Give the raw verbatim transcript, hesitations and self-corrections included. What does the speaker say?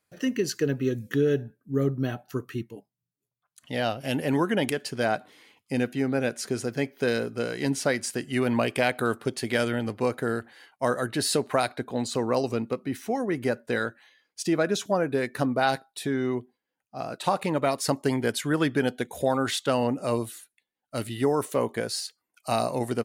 I think is going to be a good roadmap for people. Yeah, and, and we're going to get to that in a few minutes, because I think the the insights that you and Mike Acker have put together in the book are, are are just so practical and so relevant. But before we get there, Steve, I just wanted to come back to uh, talking about something that's really been at the cornerstone of of your focus uh, over the